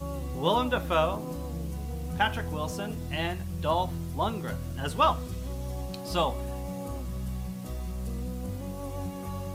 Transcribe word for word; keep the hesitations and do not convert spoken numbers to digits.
Willem Dafoe, Patrick Wilson, and Dolph Lundgren as well. So